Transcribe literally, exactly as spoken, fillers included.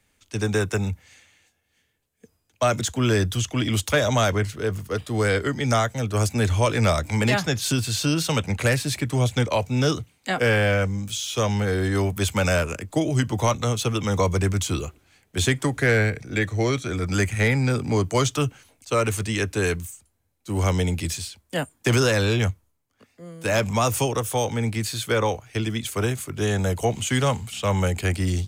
Det er den der, den... Majbet, skulle, du skulle illustrere, Majbet, at du er øm i nakken, eller du har sådan et hold i nakken, men ja. Ikke sådan et side til side, som er den klassiske. Du har sådan et op-ned, ja. øh, som øh, jo, hvis man er god hypokonder, så ved man godt, hvad det betyder. Hvis ikke du kan lægge hovedet, eller lægge hagen ned mod brystet, så er det fordi, at øh, du har meningitis. Ja. Det ved alle jo. Mm. Der er meget få, der får meningitis hvert år, heldigvis for det, for det er en uh, grum sygdom, som uh, kan give